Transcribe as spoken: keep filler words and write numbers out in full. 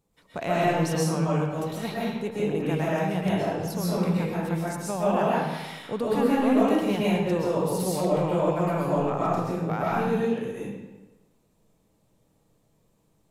På äldrehuset så har du trettio olika läkemedel. Så mycket kan det faktiskt vara. Och då kan det vara lite knepigt och svårt att hålla koll på alltihopa.